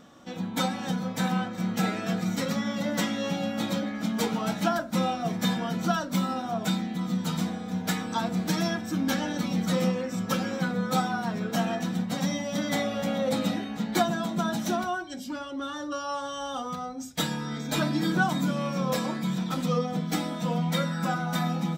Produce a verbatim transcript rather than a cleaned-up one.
You don't know